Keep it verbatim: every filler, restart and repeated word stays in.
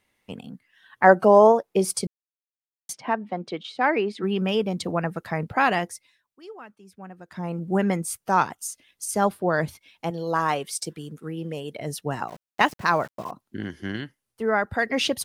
Our goal is to have vintage saris remade into one-of-a-kind products. We want these one-of-a-kind women's thoughts, self-worth, and lives to be remade as well. That's powerful. Mm-hmm. Through our partnerships